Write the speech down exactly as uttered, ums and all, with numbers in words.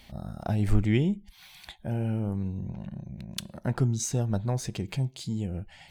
a évolué. Euh, un commissaire maintenant c'est quelqu'un qui, euh,